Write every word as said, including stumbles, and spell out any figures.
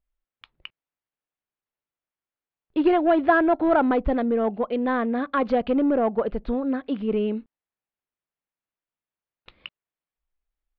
igire gwa ithano kuhura maita na mirongo inana anja yake ni mirongo itatu na igiri.